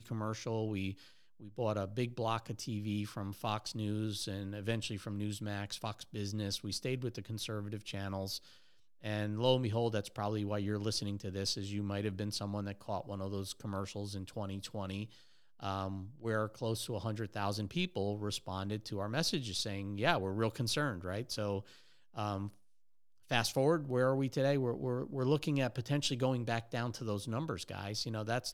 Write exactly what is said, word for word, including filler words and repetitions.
commercial. We we bought a big block of T V from Fox News and eventually from Newsmax, Fox Business. We stayed with the conservative channels. And lo and behold, that's probably why you're listening to this, is you might have been someone that caught one of those commercials in twenty twenty, um, where close to one hundred thousand people responded to our messages saying, yeah, we're real concerned, right? So um, fast forward, where are we today? We're, we're, we're looking at potentially going back down to those numbers, guys. You know, that's